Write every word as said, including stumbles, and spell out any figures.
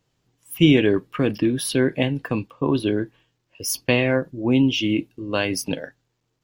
Theatre producer and composer Jesper Winge Leisner.